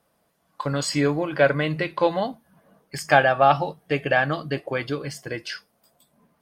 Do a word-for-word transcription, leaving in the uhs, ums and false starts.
Conocido vulgarmente como: escarabajo de grano de cuello estrecho.